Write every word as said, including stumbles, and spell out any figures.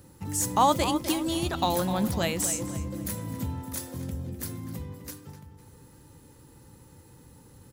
All the ink you need, all in one place.